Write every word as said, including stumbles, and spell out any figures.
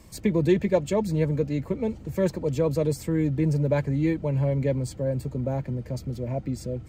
So people do pick up jobs and you haven't got the equipment. The first couple of jobs I just threw bins in the back of the ute, went home, gave them a spray and took them back, and the customers were happy. So